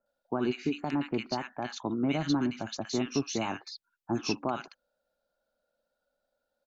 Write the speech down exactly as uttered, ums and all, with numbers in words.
qualifiquen aquests actes com meres manifestacions socials, en suport